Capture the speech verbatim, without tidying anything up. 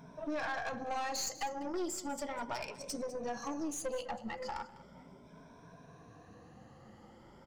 We are obliged at least once in our life to visit the holy city of Mecca.